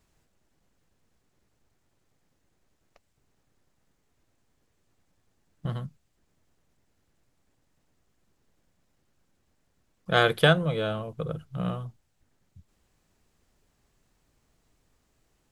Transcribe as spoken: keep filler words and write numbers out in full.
Hı hı. Erken mi yani o kadar? Ha.